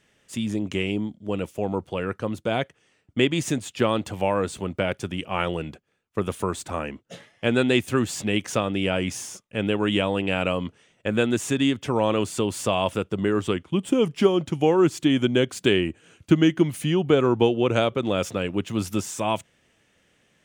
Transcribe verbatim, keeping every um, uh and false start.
season game when a former player comes back. Maybe since John Tavares went back to the island for the first time. And then they threw snakes on the ice, and they were yelling at him. And then the city of Toronto is so soft that the mayor's like, let's have John Tavares stay the next day to make him feel better about what happened last night, which was the soft